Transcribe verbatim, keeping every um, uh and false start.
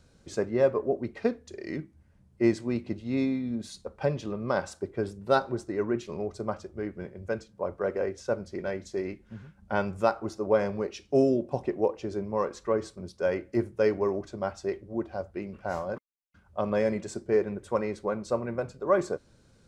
We said, yeah, but what we could do is we could use a pendulum mass, because that was the original automatic movement invented by Breguet, seventeen eighty, mm-hmm. and that was the way in which all pocket watches in Moritz Grossmann's day, if they were automatic, would have been powered, and they only disappeared in the twenties when someone invented the rotor.